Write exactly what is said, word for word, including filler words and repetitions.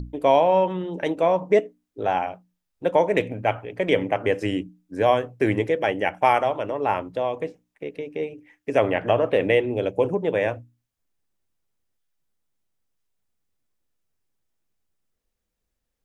Anh có anh có biết là nó có cái điểm đặc cái điểm đặc biệt gì do từ những cái bài nhạc khoa đó mà nó làm cho cái cái cái cái cái dòng nhạc đó nó trở nên gọi là cuốn hút như vậy không?